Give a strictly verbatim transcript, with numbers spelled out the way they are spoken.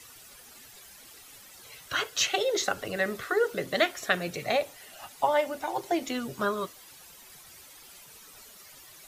If I had changed something, an improvement, the next time I did it, I would probably do my little